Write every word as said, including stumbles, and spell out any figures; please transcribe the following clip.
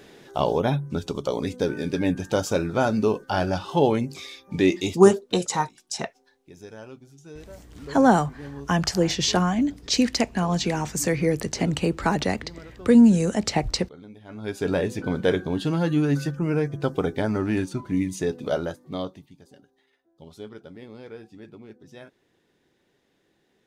Ahora, nuestro protagonista evidentemente está salvando a la joven de esto. With a tech tip. Hello, I'm Talisha Shine, Chief Technology Officer here at the ten K Project, bringing you a tech tip. Dejarnos ese like, ese comentario que mucho nos ayuda, y si es primera vez que está por acá, no olviden suscribirse y activar las notificaciones. Como siempre, también un agradecimiento muy especial